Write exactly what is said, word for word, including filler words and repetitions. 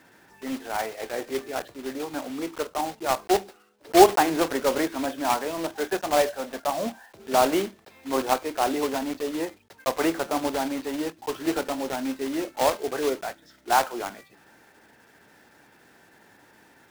In dry है। Guys ये थी आज की वीडियो। मैं उम्मीद करता हूँ कि आपको फोर साइंस ऑफ रिकवरी समझ में आ गए और मैं फिर से समराइज कर देता हूँ। लाली मुरझा के काली हो जानी चाहिए, पपड़ी खत्म हो जानी चाहिए, खुजली खत्म हो जानी चाहिए और उभरे हुए पैचेस फ्लैट हो जाने चाहिए।